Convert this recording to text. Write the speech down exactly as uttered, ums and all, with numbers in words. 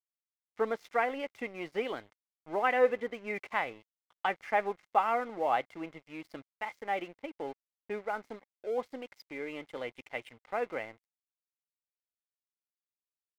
From Australia to New Zealand, right over to the U K, I've travelled far and wide to interview some fascinating people who run some awesome experiential education programs.